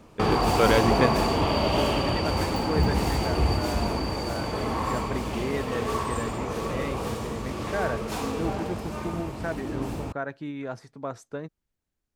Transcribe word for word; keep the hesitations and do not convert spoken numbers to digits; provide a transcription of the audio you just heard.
tutoriais de internet. Tem bastante coisa ali, né, cara, pra, pra gente aprender, né, interagir também, entretenimento. Cara, eu, eu costumo, sabe, eu sou um cara que assisto bastante